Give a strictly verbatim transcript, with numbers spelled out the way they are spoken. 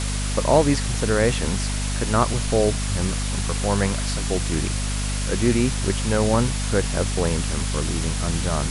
But all these considerations could not withhold him from performing a simple duty, a duty which no one could have blamed him for leaving undone.